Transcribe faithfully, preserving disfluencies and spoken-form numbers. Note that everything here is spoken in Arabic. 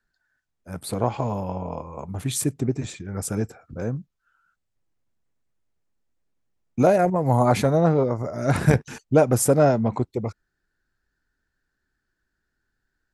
آه، بصراحة مفيش ست بيت ش- غسلتها، فاهم؟ لا يا عم، ما هو عشان انا لا بس انا ما كنت بخ...